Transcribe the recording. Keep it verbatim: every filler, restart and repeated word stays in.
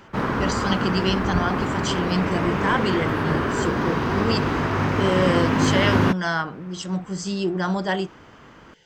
Persone che diventano anche facilmente irritabili all'inizio, per cui, ehm, c'è una diciamo così, una modali